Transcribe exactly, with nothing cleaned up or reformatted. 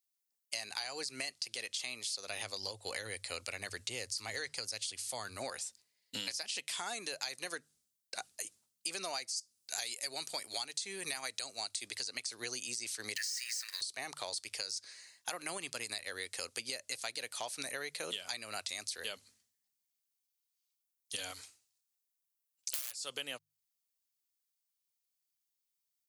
And I always meant to get it changed so that I have a local area code, but I never did. So my area code is actually far north. Mm. It's actually kind of – I've never – even though I, I at one point wanted to, now I don't want to because it makes it really easy for me to see some of those spam calls because I don't know anybody in that area code. But yet if I get a call from that area code, yeah. I know not to answer it. Yep. Yeah. Okay, so Benny –